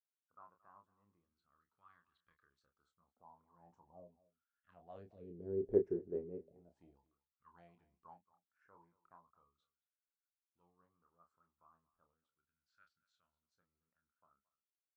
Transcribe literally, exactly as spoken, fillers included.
About a thousand Indians are required as pickers at the Snoqualmie Ranch alone, and a lively and merry picture they make in the field, arrayed in bright, showy calicos, lowering the rustling vine pillars with incessant song, singing, and fun.